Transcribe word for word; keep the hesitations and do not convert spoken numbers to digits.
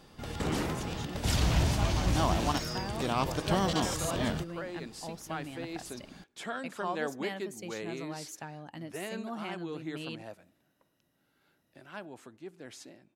No, I want to get off the terminal. Pray and seek my face and turn from their wicked ways. Then I will hear from heaven, and I will forgive their sin